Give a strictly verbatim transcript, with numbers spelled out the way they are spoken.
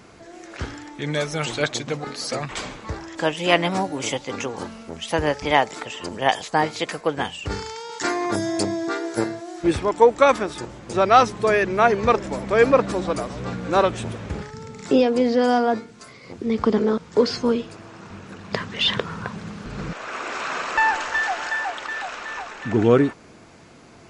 I ne znam šta će da bude sam. Kaže, ja ne mogu više te čuvam. Šta da ti radi, kaže, snađi se kako znaš. Mi smo kao u kafesu. Za nas to je najmrtvo. To je mrtvo za nas, naročito. I ja bih željela neko da me usvoji. Da bih željela. Govori